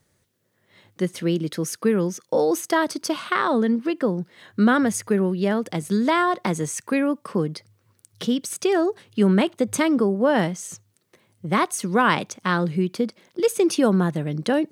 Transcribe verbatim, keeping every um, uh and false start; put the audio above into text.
The three little squirrels all started to howl and wriggle. Mama Squirrel yelled as loud as a squirrel could, "Keep still, you'll make the tangle worse." "That's right," Owl hooted. "Listen to your mother and don't